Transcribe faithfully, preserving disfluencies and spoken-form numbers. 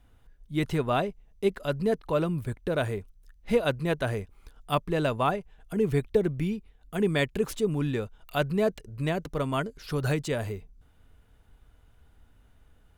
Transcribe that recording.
येथे वाय एक अज्ञात कॉलम व्हेक्टर आहे हे अज्ञात आहे आपल्याला वाय आणि व्हेक्टर बी आणि मॅट्रिक्सचे मूल्य अज्ञात ज्ञात प्रमाण शोधायचे आहे.